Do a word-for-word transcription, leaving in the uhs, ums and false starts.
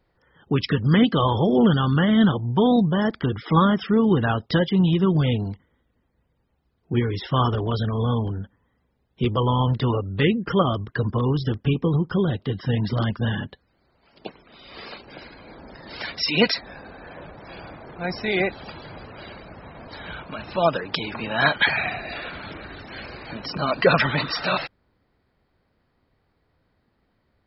which could make a hole in a man a bull bat could fly through without touching either wing. Weary's father wasn't alone. He belonged to a big club composed of people who collected things like that. See it? I see it. My father gave me that. It's not government stuff.